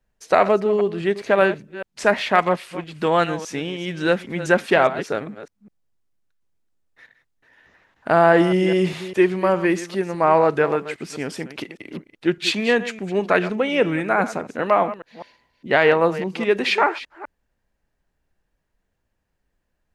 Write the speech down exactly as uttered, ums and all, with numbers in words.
Gostava do, do jeito que ela se achava fudidona, assim, e desaf- me desafiava, sabe? Aí teve uma vez que numa aula dela, tipo assim, eu sempre que eu, eu tinha, tipo, vontade no banheiro, urinar, sabe? Normal. E aí elas não queriam deixar.